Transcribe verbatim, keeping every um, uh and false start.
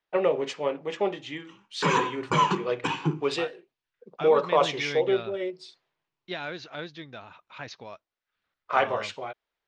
I don't know which one. Which one did you say that you would fall into? Like, was it I, more I across your doing, shoulder uh, blades? Yeah, I was I was doing the high squat. High bar um, squat.